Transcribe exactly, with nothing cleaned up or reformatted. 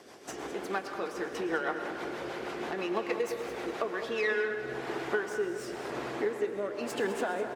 It's much closer to Europe. I mean, look at this over here versus here's the more eastern side.